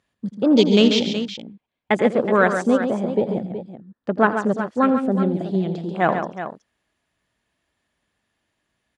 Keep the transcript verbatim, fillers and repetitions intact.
with indignation, as if it were a snake that had bit him. The blacksmith flung from him the hand he held.